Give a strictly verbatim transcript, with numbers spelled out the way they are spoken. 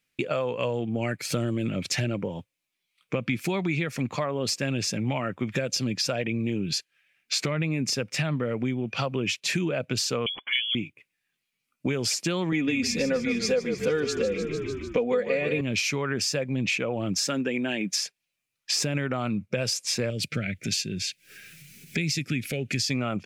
C O O Mark Thurman of Tenable. But before we hear from Carlos Dennis and Mark, we've got some exciting news. Starting in September, we will publish two episodes a week. We'll still release interviews every Thursday, but we're adding a shorter segment show on Sunday nights centered on best sales practices, basically focusing on